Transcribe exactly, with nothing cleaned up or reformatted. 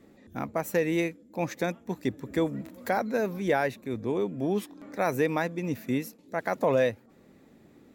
É uma parceria constante, por quê? Porque eu, cada viagem que eu dou, eu busco trazer mais benefícios para Catolé.